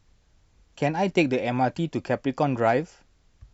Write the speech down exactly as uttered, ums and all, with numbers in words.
can I take the M R T to Capricorn Drive